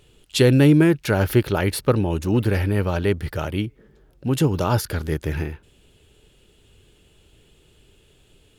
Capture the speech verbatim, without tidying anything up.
چنئی میں traffic lights پر موجود رہنے والے بھکاری مجھے اداس کر دیتے ہیں۔